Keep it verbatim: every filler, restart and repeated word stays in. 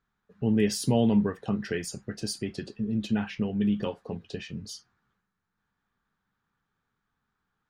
Only a small number of countries have participated in international mini-golf competitions.